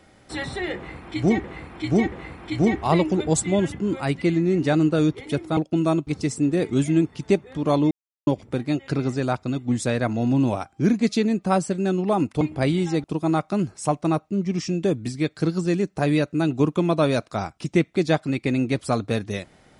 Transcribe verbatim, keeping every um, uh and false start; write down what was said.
бул бул бул Алыкул Осмоновдун айкелинин жанында өтүп жаткан толкунданып кечесинде өзүнүн китеп тууралуу окуп берген кыргыз эл акыны Гүлсайра Момунова. Ыр кеченин таасиринен улам тон поэзия турган акын салтанаттын жүрүшүндө бизге кыргыз эли табиятынан көркөм адабиятка, китепке жакын экенин кеп салып берди.